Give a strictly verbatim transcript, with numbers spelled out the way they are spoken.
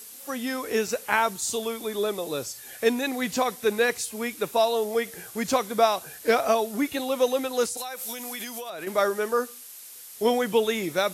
for you is absolutely limitless. And then we talked the next week, the following week, we talked about uh, uh, we can live a limitless life when we do what? Anybody remember? When we believe.